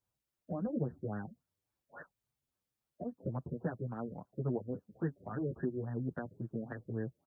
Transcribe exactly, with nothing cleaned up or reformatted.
哇，那我喜欢。哎，怎么评价兵马俑？就是我们会强烈推荐，还是一般推荐，还是